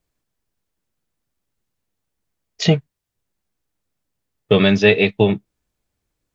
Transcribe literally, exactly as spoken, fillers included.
Sim, pelo menos é, é como.